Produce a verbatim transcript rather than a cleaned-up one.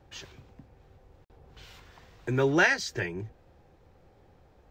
And the last thing